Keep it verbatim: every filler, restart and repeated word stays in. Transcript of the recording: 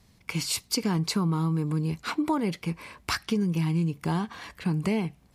그게 쉽지가 않죠. 마음의 문이 한 번에 이렇게 바뀌는 게 아니니까. 그런데